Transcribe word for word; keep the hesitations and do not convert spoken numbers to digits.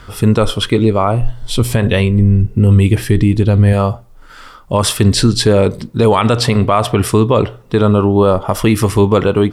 finde deres forskellige veje. Så fandt jeg egentlig noget mega fedt i det der med at også finde tid til at lave andre ting end bare at spille fodbold. Det der, når du har fri for fodbold, er du ikke